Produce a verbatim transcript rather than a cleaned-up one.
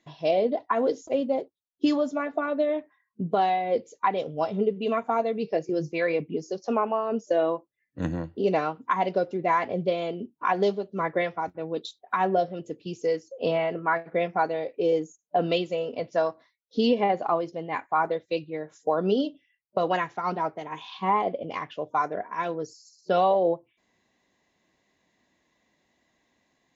head, I would say that he was my father, but I didn't want him to be my father because he was very abusive to my mom. So, mm-hmm. you know, I had to go through that. And then I live with my grandfather, which I love him to pieces. And my grandfather is amazing. And so he has always been that father figure for me. But when I found out that I had an actual father, I was so